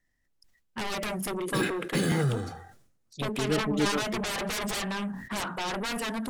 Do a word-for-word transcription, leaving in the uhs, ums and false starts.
अगर ढंग से बिल्कुल टूर करना है तो। क्योंकि अगर हम जा रहे हैं तो बार बार जाना, हाँ बार बार जाना